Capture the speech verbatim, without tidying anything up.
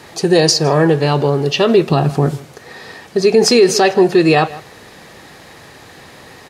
to this or aren't available on the Chumby platform. As you can see, it's cycling through the app.